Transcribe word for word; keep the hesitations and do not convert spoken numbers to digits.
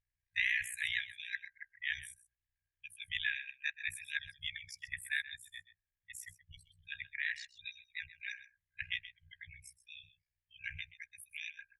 Dessa aí a vaga para criança. A família até treze anos, meninos que recebem esse, esse curso do Vale Creche, quando ela entrar na rede pública municipal ou na rede cadastrada,